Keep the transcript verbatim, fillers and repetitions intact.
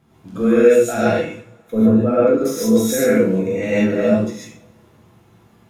Go outside for the purpose of ceremony and reality.